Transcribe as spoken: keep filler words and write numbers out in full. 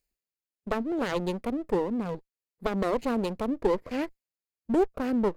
đóng lại những cánh cửa này và mở ra những cánh cửa khác, bước qua một